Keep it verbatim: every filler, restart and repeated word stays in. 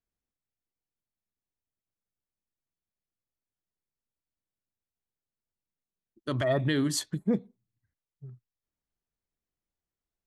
The bad news.